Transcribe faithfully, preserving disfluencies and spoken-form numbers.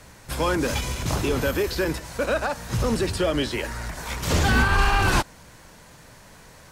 Freunde, die unterwegs sind, um sich zu amüsieren.